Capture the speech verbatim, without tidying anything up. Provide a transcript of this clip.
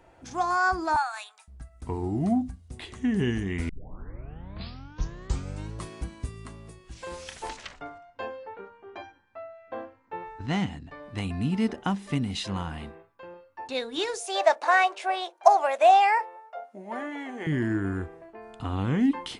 Draw a line. Okay. Then they needed a finish line. Do you see the pine tree over there? Where? I